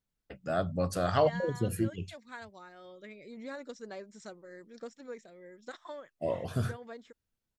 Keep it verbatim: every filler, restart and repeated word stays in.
like that. But uh, how how was Yeah, your they're like village? kind of wild. Like, you, you have to go to the nice to suburbs. Go to the big suburbs. Don't Oh, don't venture.